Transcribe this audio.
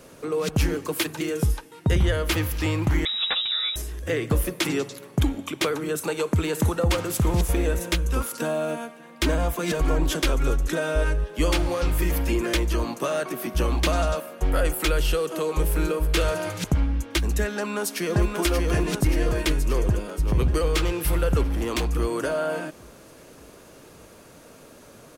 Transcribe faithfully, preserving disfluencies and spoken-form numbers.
Low a jerk off the days. The year fifteen grade. Hey, go for tape. Two clip a race. Now your place coulda wear the screw face. Tough talk. Now for your gunshot a blood clot. Yo one fifteen I jump out if you jump off. Rifle a shout out me full of that. And tell them no straight we pull up anything when it's no that. My browning full of dopey I'm a proud eye.